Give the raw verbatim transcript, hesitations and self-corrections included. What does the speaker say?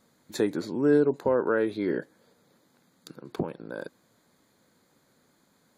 take this little part right here. I'm pointing that